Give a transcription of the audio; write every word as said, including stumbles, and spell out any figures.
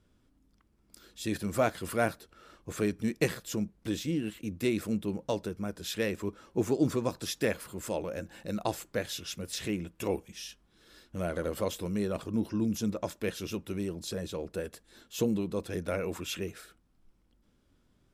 Ze heeft hem vaak gevraagd of hij het nu echt zo'n plezierig idee vond om altijd maar te schrijven over onverwachte sterfgevallen en, en afpersers met schele tronies. Er waren er vast al meer dan genoeg loensende afpersers op de wereld, zei ze altijd, zonder dat hij daarover schreef.